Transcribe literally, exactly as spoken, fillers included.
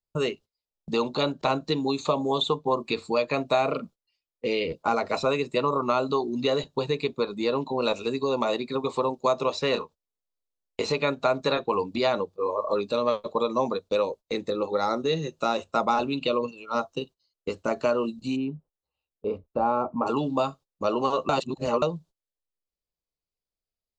de, de un cantante muy famoso porque fue a cantar eh, a la casa de Cristiano Ronaldo un día después de que perdieron con el Atlético de Madrid, creo que fueron cuatro a cero. Ese cantante era colombiano, pero ahorita no me acuerdo el nombre, pero entre los grandes está, está Balvin, que ya lo mencionaste, está Karol G, está Maluma. Maluma, ¿no has hablado?